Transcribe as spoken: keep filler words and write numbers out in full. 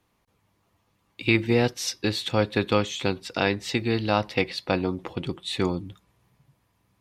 Evertz ist heute Deutschlands einzige Latex-Ballon-Produktion.